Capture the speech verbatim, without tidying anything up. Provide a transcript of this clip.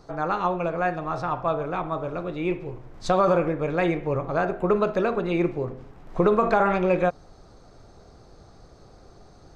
அதனால் அவங்களுக்கெல்லாம் இந்த மாதம் அப்பா பேரில் அம்மா பேரில் கொஞ்சம் ஈர்ப்பு வரும், சகோதரர்கள் பேரில் ஈர்ப்பு வரும், அதாவது குடும்பத்தில் கொஞ்சம் ஈர்ப்பு வரும். குடும்ப காரணங்களுக்கு